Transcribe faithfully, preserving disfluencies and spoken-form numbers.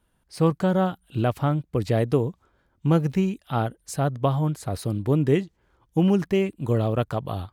ᱥᱚᱨᱠᱟᱨᱟᱜ ᱞᱟᱯᱷᱟᱝ ᱯᱚᱨᱡᱟᱭ ᱫᱚ ᱢᱟᱜᱫᱷᱤ ᱟᱨ ᱥᱟᱛᱵᱟᱦᱚᱱ ᱥᱟᱥᱚᱱ ᱵᱚᱱᱫᱮᱡᱽ ᱩᱢᱩᱞᱛᱮ ᱜᱚᱲᱟᱣ ᱨᱟᱠᱟᱵᱼᱟ ᱾